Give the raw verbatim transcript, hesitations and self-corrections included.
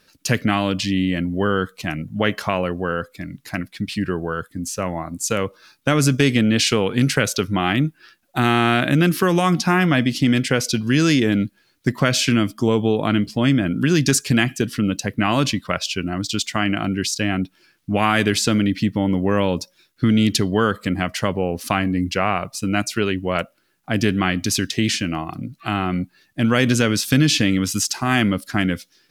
technology and work and white collar work and kind of computer work and so on. So that was a big initial interest of mine. Uh, and then for a long time, I became interested really in the question of global unemployment, really disconnected from the technology question. I was just trying to understand why there's so many people in the world who need to work and have trouble finding jobs. And that's really what I did my dissertation on. Um, and right as I was finishing, it was this time of kind of